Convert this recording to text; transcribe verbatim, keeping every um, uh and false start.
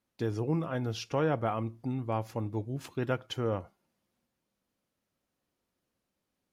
Der Sohn eines Steuerbeamten war von Beruf Redakteur.